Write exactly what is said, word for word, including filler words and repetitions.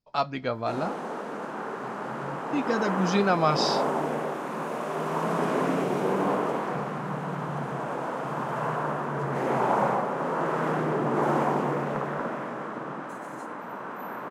από την Καβάλα. Η κατακουζίνα μας